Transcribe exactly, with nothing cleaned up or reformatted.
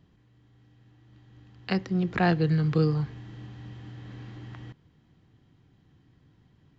это неправильно было